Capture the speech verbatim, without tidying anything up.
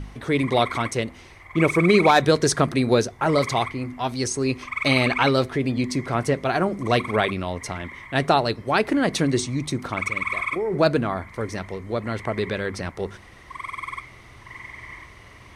creating blog content. You know, for me, why I built this company was I love talking, obviously, and I love creating YouTube content, but I don't like writing all the time. And I thought, like, why couldn't I turn this YouTube content, that, or a webinar, for example. Webinar is probably a better example.